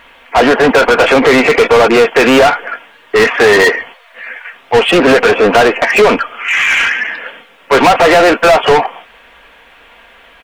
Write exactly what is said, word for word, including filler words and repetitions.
Hay otra interpretación que dice que todavía este día es eh, posible presentar esa acción. Pues más allá del plazo,